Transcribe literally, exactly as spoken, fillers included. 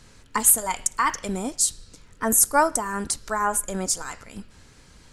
I select Add Image and scroll down to Browse Image Library.